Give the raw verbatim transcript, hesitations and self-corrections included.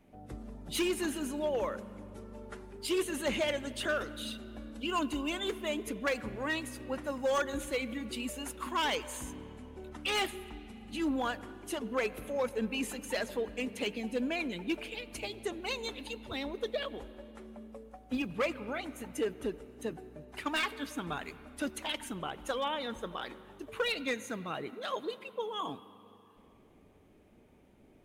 Jesus is Lord. Jesus is the head of the church. You don't do anything to break ranks with the Lord and Savior Jesus Christ if you want to break forth and be successful in taking dominion. You can't take dominion if you're playing with the devil. You break ranks to, to, to come after somebody, to attack somebody, to lie on somebody, to pray against somebody. No, leave people alone.